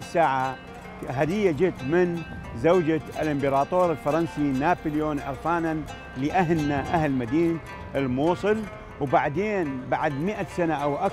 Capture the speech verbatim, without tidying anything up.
الساعة هدية جت من زوجة الإمبراطور الفرنسي نابليون إرفانا لأهلنا أهل مدينة الموصل، وبعدين بعد مئة سنة أو أكثر